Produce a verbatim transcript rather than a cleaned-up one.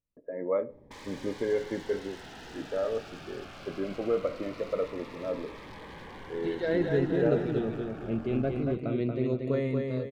está igual. Incluso yo estoy perjudicado, así que te pido un poco de paciencia para solucionarlo. Eh, sí, ya, ya, ya, ya, entienda que yo también tengo cuentas,